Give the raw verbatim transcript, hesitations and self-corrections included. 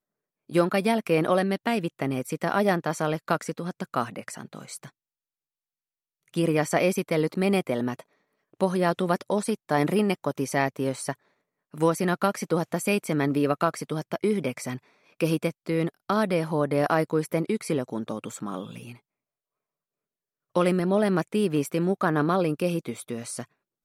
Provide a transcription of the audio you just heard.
jonka jälkeen olemme päivittäneet sitä ajantasalle kaksituhattakahdeksantoista. Kirjassa esitellyt menetelmät pohjautuvat osittain Rinnekotisäätiössä vuosina kaksituhattaseitsemän kaksituhattayhdeksän kehitettyyn A D H D-aikuisten yksilökuntoutusmalliin. Olimme molemmat tiiviisti mukana mallin kehitystyössä